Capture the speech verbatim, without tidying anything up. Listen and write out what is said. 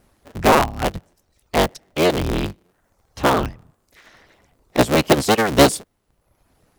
God at any time. As we consider this